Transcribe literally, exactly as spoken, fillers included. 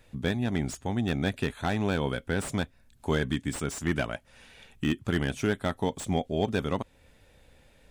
Benjamin spominje neke Heinleove pesme koje bi ti se svidele i primjećuje kako smo ovdje vjerovatno